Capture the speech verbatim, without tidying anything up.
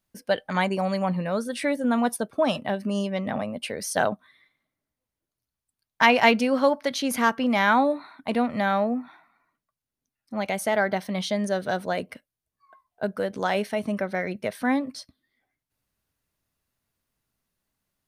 but am I the only one who knows the truth? And then what's the point of me even knowing the truth? So I I do hope that she's happy now. I don't know. Like I said, our definitions of of like a good life, I think, are very different.